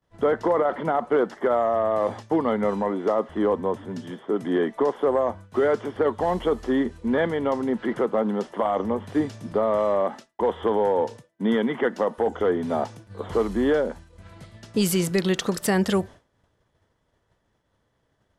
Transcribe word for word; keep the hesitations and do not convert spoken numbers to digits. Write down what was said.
To je korak napred ka punoj normalizaciji odnosa između Srbije i Kosova, koja će se okončati neminovnim prihvatanjem stvarnosti da Kosovo nije nikakva pokrajina Srbije. Iz izbjegličkog centra u